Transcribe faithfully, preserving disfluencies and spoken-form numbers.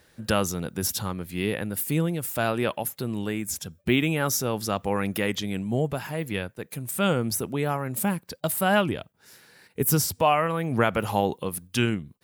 dozen at this time of year, and the feeling of failure often leads to beating ourselves up or engaging in more behavior that confirms that we are in fact a failure. It's a spiraling rabbit hole of doom.